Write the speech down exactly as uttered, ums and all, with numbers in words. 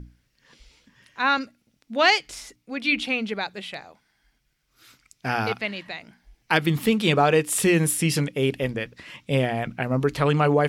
Um, what would you change about the show, uh, if anything? I've been thinking about it since season eight ended. And I remember telling my wife